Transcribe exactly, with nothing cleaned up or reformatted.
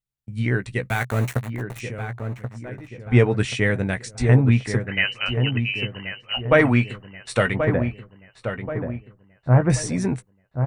year to get back on track, year to get back on track, be able to share the next ten weeks of the next ten weeks by week, starting by week, starting by week. I have a season